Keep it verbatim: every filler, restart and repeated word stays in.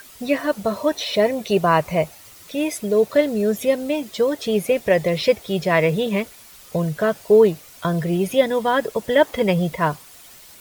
यह बहुत शर्म की बात है कि इस लोकल म्यूजियम में जो चीज़ें प्रदर्शित की जा रही हैं, उनका कोई अंग्रेजी अनुवाद उपलब्ध नहीं था।